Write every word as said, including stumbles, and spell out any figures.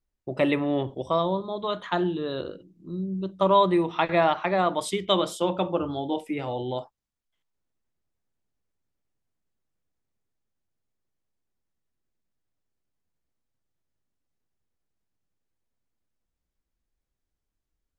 وكلموه وخلاص الموضوع اتحل م، بالتراضي، وحاجة حاجة بسيطة، بس هو كبر الموضوع فيها والله.